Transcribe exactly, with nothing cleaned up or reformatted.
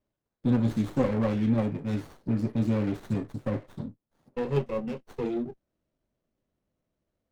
then obviously straight away you know that there's there's, there's areas to, to focus on. I hope I'm not so